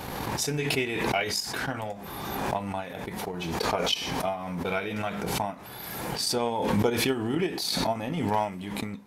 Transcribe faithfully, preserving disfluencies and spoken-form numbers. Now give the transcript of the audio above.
syndicated ice kernel on my Epic four G Touch, um, but I didn't like the font. So, but if you're rooted on any ROM, you can